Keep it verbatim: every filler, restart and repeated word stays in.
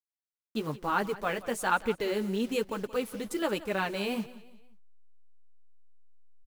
இவன் பாதி பழத்தை சாப்பிட்டுட்டு மீதியை கொண்டு போய் ஃப்ரிட்ஜ்ல வைக்கிறானே.